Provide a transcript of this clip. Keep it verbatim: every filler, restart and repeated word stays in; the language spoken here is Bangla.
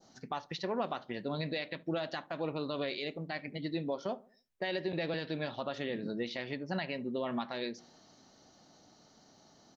আজকে পাঁচ পৃষ্ঠা পড়বা পাঁচ পৃষ্ঠা, তোমার কিন্তু একটা পুরো চাপটা পড়ে ফেলতে হবে এরকম টার্গেট নিয়ে যদি তুমি বসো, তাহলে তুমি দেখো যে তুমি হতাশ হয়ে যেতেছো, যে শেষ হইতেছে না কিন্তু তোমার মাথা